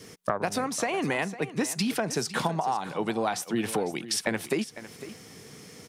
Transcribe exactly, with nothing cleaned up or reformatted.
That's what I'm saying, man. Like, this defense has come on over the last three to four weeks. And if they